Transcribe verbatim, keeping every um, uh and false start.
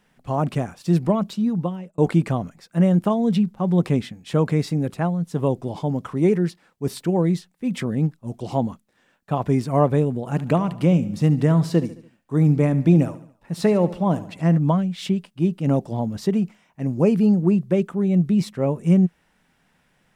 Podcast is brought to you by Okie Comics, an anthology publication showcasing the talents of Oklahoma creators with stories featuring Oklahoma. Copies are available at Got Games in Del City, Green Bambino, Paseo Plunge, and My Chic Geek in Oklahoma City, and Waving Wheat Bakery and Bistro in